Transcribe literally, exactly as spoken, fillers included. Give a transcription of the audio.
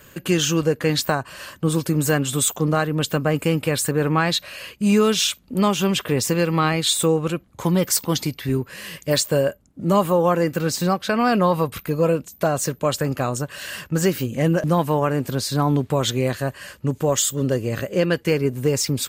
que ajuda quem está nos últimos anos do secundário, mas também quem quer saber mais. E hoje nós vamos querer saber mais sobre como é que se constituiu esta nova ordem internacional, que já não é nova, porque agora está a ser posta em causa. Mas, enfim, a nova ordem internacional no pós-guerra, no pós-segunda guerra. É matéria de décimo